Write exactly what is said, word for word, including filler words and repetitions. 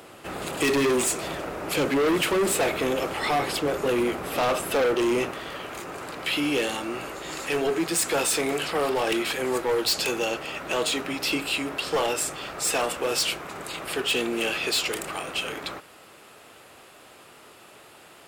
It is February twenty-second, approximately five thirty p m, and we'll be discussing her life in regards to the L G B T Q plus Southwest Virginia History Project.